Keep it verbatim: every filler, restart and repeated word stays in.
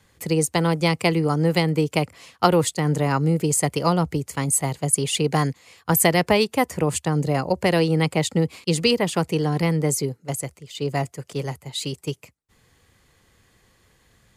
részben adják elő a növendékek a Rost Andrea Művészeti Alapítvány szervezésében. A szerepeiket Rost Andrea operaénekesnő és Béres Attila rendező vezetésével tökéletesítik.